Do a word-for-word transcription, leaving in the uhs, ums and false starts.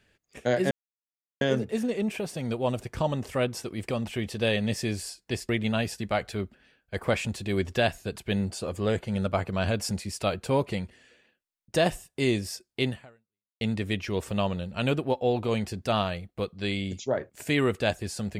Uh, isn't, isn't it interesting that one of the common threads that we've gone through today, and this is this really nicely back to a question to do with death that's been sort of lurking in the back of my head since you started talking. Death is inherent individual phenomenon. I know that we're all going to die, but the right. fear of death is something